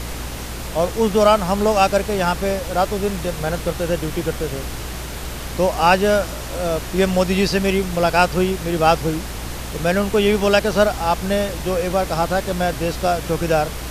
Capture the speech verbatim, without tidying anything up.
और उस दौरान हम लोग आकर के यहाँ पे रातों दिन मेहनत करते थे, ड्यूटी करते थे। तो आज पीएम मोदी जी से मेरी मुलाकात हुई, मेरी बात हुई, तो मैंने उनको ये भी बोला कि सर आपने जो एक बार कहा था कि मैं देश का चौकीदार